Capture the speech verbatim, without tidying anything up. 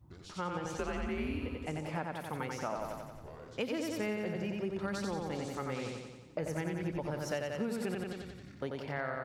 promise that I made and kept for myself. It has been a deeply personal thing for me. As many people have said, who's going to really care?